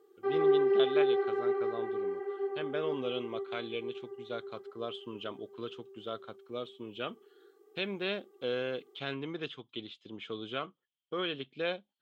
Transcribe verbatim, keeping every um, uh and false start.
Win-win derler ya, kazan kazan durumu. Hem ben onların makalelerine çok güzel katkılar sunacağım, okula çok güzel katkılar sunacağım. Hem de e, kendimi de çok geliştirmiş olacağım. Böylelikle